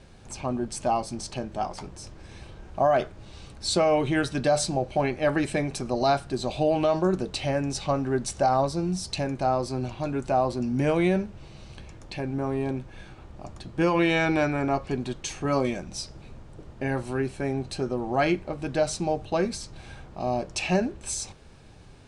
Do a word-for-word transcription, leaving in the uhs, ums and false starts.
It's hundreds, thousands, ten thousands. All right, so here's the decimal point. Everything to the left is a whole number, the tens, hundreds, thousands, ten thousand, one hundred thousand, million, ten million, up to billion, and then up into trillions. Everything to the right of the decimal place, uh, tenths,